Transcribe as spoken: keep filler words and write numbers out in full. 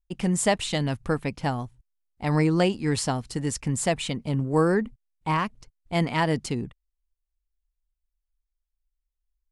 a conception of perfect health, and relate yourself to this conception in word, act, and attitude.